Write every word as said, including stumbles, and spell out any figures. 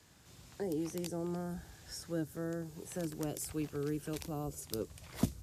I use these on my Swiffer. It says wet sweeper refill cloths, but